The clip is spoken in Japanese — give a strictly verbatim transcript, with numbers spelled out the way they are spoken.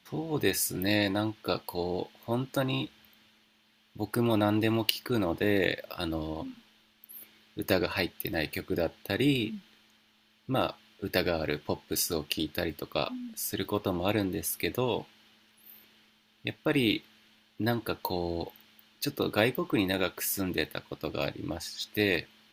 そうですね。なんかこう、本当に僕も何でも聞くので、あの、うん、歌が入ってない曲だったり、うん、まあ、歌があるポップスを聞いたりとかうんすることもあるんですけど、やっぱりなんかこう、ちょっと外国に長く住んでたことがありまして、